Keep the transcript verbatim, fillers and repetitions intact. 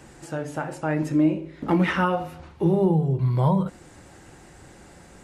So satisfying to me. And we have, oh, mullet.